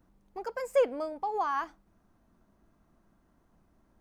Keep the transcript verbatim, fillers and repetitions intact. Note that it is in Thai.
มันก็เป็นสิทธิ์มึงปะวะ